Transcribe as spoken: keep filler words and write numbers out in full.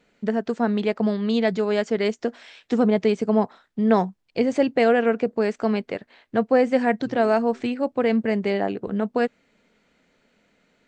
das a tu familia como, mira, yo voy a hacer esto, tu familia te dice como, no, ese es el peor error que puedes cometer. No puedes dejar tu trabajo fijo por emprender algo. No puedes